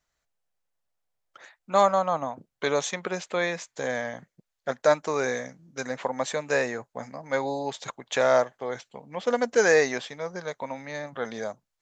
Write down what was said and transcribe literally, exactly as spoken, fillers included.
No, no, no, no, pero siempre estoy, este, al tanto de de la información de ellos, pues, ¿no? Me gusta escuchar todo esto, no solamente de ellos, sino de la economía en realidad.